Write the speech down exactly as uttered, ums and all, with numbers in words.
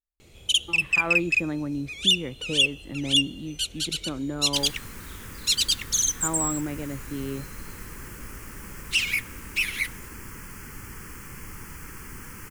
How are you feeling when you see your kids and then you, you just don't know how long am I going to see?